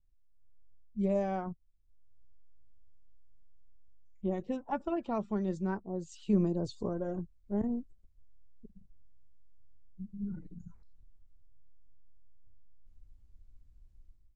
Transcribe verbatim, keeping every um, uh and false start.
Yeah. Yeah, because I feel like California is not as humid as Florida, right?